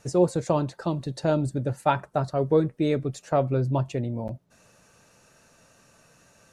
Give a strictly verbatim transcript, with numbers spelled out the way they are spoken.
It's also trying to come to terms with the fact that I won't be able to travel as much anymore.